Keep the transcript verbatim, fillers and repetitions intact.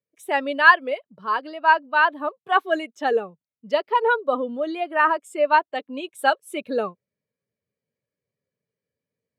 सेमिनारमे भाग लेबाक बाद हम प्रफुल्लित छलहुँ जखन हम बहुमूल्य ग्राहक सेवा तकनीक सब सिखलहुँ।